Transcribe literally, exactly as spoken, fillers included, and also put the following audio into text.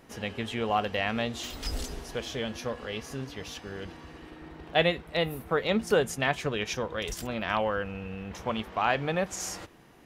and it gives you a lot of damage, especially on short races, you're screwed. And it and for IMSA, it's naturally a short race, only an hour and twenty-five minutes.